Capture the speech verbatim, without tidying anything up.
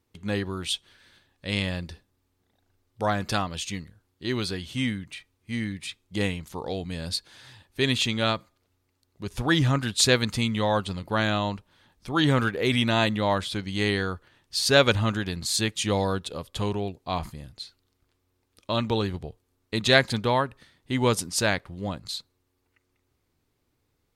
Neighbors and Brian Thomas Junior It was a huge, huge game for Ole Miss, finishing up with three hundred seventeen yards on the ground, three hundred eighty-nine yards through the air, seven hundred six yards of total offense. Unbelievable. And Jackson Dart, he wasn't sacked once.